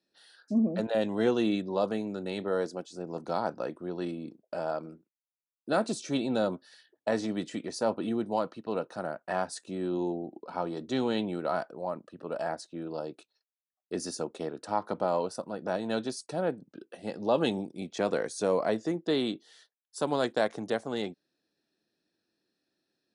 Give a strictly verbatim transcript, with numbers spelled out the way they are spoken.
Mhm. And then really loving the neighbor as much as they love God, like really, um, not just treating them as you would treat yourself, but you would want people to kind of ask you how you're doing. You would uh, want people to ask you like, is this okay to talk about or something like that? You know, just kind of loving each other. So I think they, someone like that can definitely